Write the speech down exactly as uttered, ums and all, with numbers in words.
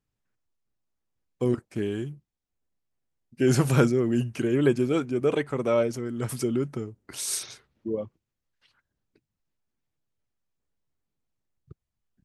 Ok. Que eso pasó, increíble. Yo no, yo no recordaba eso en lo absoluto. Guau.